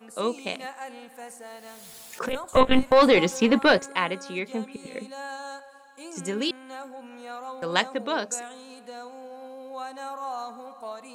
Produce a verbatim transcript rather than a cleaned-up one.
Okay. Click Open Folder to see the books added to your computer. To delete, select the books